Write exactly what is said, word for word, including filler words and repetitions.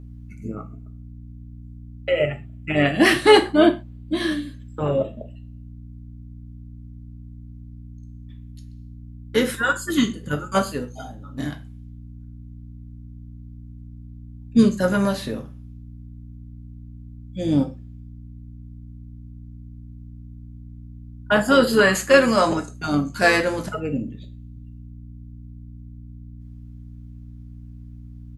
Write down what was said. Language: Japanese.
いや、ええ、ええ。そう。え、フランス人って食べますよね、ああいうのね。うん、食べますよ。うん。あ、そうそう、エスカルゴはもちろん、カエルも食べるんです。